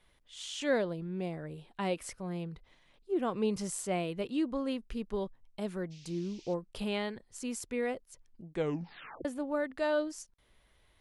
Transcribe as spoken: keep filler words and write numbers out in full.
"Surely, Mary," I exclaimed, "you don't mean to say that you believe people ever do or can see spirits, ghosts, as the word goes?"